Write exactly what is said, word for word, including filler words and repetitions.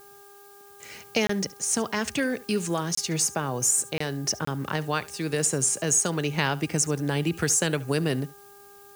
And so after you've lost your spouse, and um, I've walked through this as, as so many have, because what ninety percent of women